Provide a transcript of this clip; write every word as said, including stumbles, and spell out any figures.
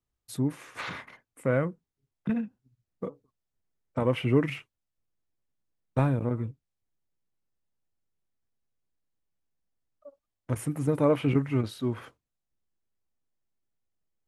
سوف. فاهم. تعرفش جورج؟ لا يا راجل. بس انت ازاي تعرفش جورج وسوف؟